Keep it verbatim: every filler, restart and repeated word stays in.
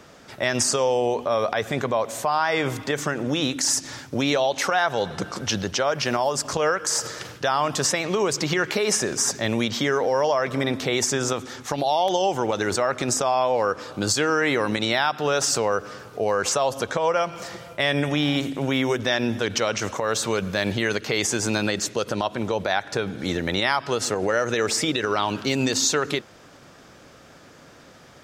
And so uh, I think about five different weeks, we all traveled, the, the judge and all his clerks, down to Saint Louis to hear cases. And we'd hear oral argument in cases of from all over, whether it was Arkansas or Missouri or Minneapolis or or South Dakota. And we we would then, the judge, of course, would then hear the cases, and then they'd split them up and go back to either Minneapolis or wherever they were seated around in this circuit.